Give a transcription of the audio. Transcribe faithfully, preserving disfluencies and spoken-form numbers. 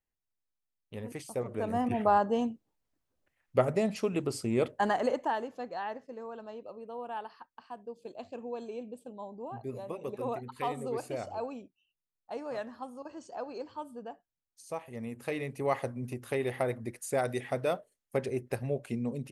يعني فيش سبب تمام، للانتحار. وبعدين بعدين شو اللي بصير؟ انا قلقت عليه فجأة، عارف اللي هو لما يبقى بيدور على حق حد وفي الاخر هو اللي يلبس الموضوع، يعني اللي بالضبط، انت هو متخيل انه حظ وحش بيساعده. قوي. ايوه يعني حظ وحش قوي، ايه الحظ ده؟ صح، يعني تخيلي انت واحد، انت تخيلي حالك بدك تساعدي حدا، فجأة يتهموك انه انت